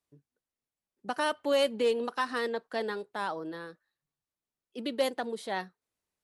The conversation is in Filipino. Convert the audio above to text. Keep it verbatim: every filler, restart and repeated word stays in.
Baka puwedeng makahanap ka ng tao na ibebenta mo siya.